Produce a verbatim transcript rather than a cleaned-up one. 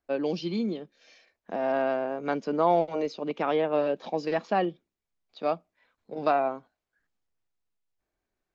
euh, longiligne. Euh, maintenant, on est sur des carrières euh, transversales, tu vois. On va,